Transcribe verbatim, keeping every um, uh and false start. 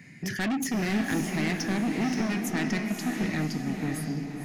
traditionell an Feiertagen und in der Zeit der Kartoffelernte gegessen.